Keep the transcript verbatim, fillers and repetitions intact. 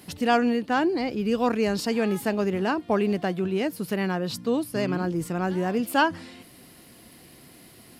Ostiral honetan, eh, Irigorrian saioan izango direla, Polin eta Juliet, zuzenen abestuz, eh, emanaldi, zemanaldi dabiltza.